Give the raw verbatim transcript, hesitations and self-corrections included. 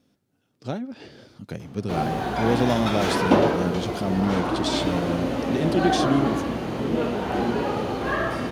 Draaien we? Oké, okay, we draaien. We was al lang aan het luisteren, uh, dus ik ga nu eventjes uh, de introductie doen.